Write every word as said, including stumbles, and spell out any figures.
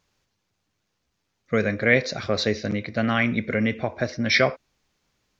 Roedd e'n grêt achos aethon ni gyda nain i brynu popeth yn y siop.